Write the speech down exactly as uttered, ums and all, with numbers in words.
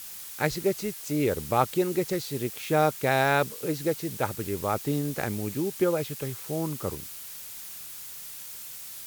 اسہِ گژھِ ژیر باقین گژھِ اسہِ رکشا کیب أسۍ گژھِ دہ بجے واتٕنۍ تہٕ امہِ موٗجوٗب پیٚو اسہِ تۄہہِ فون کرُن